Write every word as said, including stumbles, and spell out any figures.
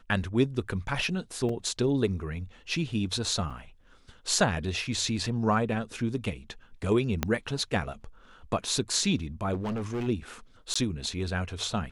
and with the compassionate thought still lingering, she heaves a sigh, sad as she sees him ride out through the gate, going in reckless gallop, but succeeded by one of relief, soon as he is out of sight.